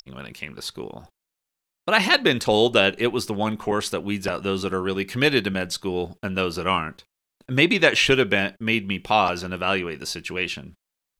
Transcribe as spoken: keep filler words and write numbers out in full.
when it came to school. But I had been told that it was the one course that weeds out those that are really committed to med school and those that aren't. Maybe that should have been made me pause and evaluate the situation.